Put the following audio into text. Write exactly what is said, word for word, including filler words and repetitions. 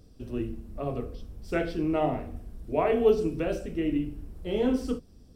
Others. Section nine. Why was investigating and